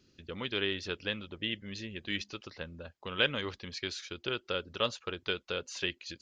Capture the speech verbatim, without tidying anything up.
ja muidu reisijad lendude viibimisi ja tühistatud lende, kuna lennujuhtimiskeskuse töötajad ja transporditöötajad streikisid.